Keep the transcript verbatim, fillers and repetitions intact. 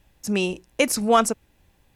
To me, it's once